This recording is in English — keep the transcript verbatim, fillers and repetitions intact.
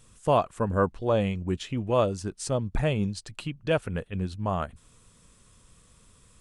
thought from her playing which he was at some pains to keep definite in his mind.